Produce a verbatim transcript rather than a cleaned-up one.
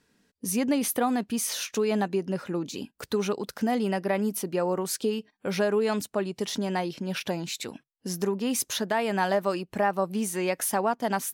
Z jednej strony PiS szczuje na biednych ludzi, którzy utknęli na granicy białoruskiej, żerując politycznie na ich nieszczęściu. Z drugiej sprzedaje na lewo i prawo wizy jak sałatę na